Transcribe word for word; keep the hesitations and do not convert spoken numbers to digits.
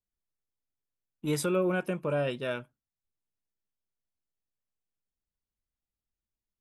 Y es solo una temporada y ya.